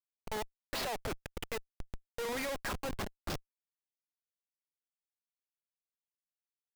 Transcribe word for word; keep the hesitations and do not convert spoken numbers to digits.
real context.